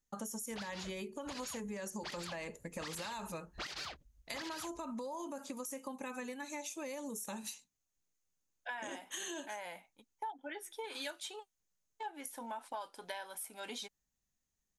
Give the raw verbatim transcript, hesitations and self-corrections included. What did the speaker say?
alta sociedade. E aí, quando você vê as roupas da época que ela usava, era uma roupa boba que você comprava ali na Riachuelo, sabe? É, é. Então, por isso que... E eu tinha visto uma foto dela, assim, original.